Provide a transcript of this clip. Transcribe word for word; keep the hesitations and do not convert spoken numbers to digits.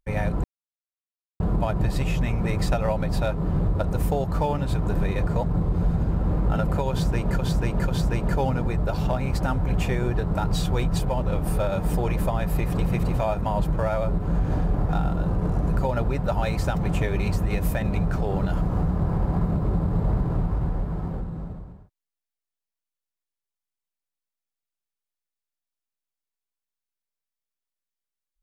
out by positioning the accelerometer at the four corners of the vehicle, and of course the, the, the corner with the highest amplitude at that sweet spot of uh, forty-five, fifty, fifty-five miles per hour, uh, the corner with the highest amplitude is the offending corner.